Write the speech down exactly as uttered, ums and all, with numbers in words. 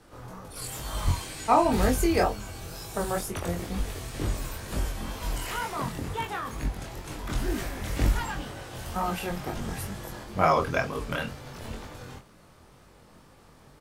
Oh, Mercy. Oh. Or Mercy played me. Come on, get up. Oh, I should have gotten Mercy. Wow, look at that movement.